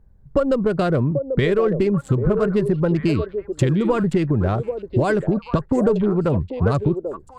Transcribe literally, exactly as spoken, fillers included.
ఒప్పందం ప్రకారం payroll team శుభ్రపరిచే సిబ్బందికి చెల్లుబాటు చేయకుండా వాళ్లకు తక్కువ డబ్బు ఇవ్వడం నాకు